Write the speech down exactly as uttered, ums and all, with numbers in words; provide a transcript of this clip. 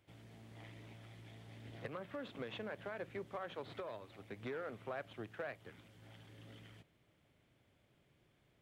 In my first mission, I tried a few partial stalls with the gear and flaps retracted.